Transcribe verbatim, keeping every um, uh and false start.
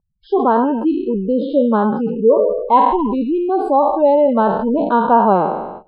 বাণিজ্যিক উদ্দেশ্যের মানচিত্র এখন বিভিন্ন সফটওয়্যারের মাধ্যমে আঁকা হয়।